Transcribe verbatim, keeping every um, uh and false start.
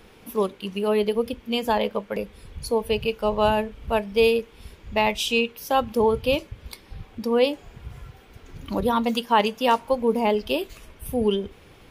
Floor की भी। और ये देखो कितने सारे कपड़े, सोफ़े के कवर, पर्दे, बेडशीट सब धो के धोए। और यहाँ पे दिखा रही थी आपको गुड़हल के फूल।